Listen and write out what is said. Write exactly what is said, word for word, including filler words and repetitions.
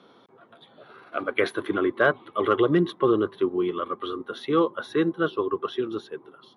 Amb aquesta finalitat, els reglaments poden atribuir la representació a centres o agrupacions de centres.